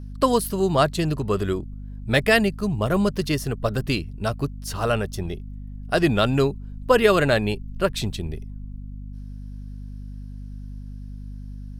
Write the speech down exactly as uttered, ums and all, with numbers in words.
కొత్త వస్తువు మార్చేందుకు బదులు మెకానిక్ మరమ్మతు చేసిన పద్ధతి నాకు చాలా నచ్చింది. అది నన్ను, పర్యావరణాన్ని రక్షించింది.